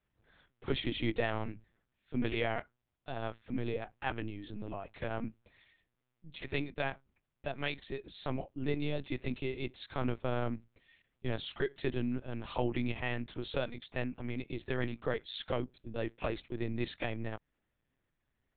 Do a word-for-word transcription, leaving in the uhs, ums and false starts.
pushes you down familiar uh, familiar avenues and the like. Um, do you think that that makes it somewhat linear? Do you think it, it's kind of um, you know, scripted and, and holding your hand to a certain extent? I mean, is there any great scope that they've placed within this game now?